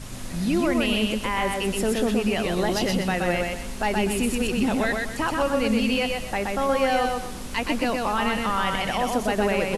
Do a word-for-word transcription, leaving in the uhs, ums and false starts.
You were named as a social media legend, by the way, by the C-Suite Network, Top Women in Media by Folio. I could go on and on, and also, by the way,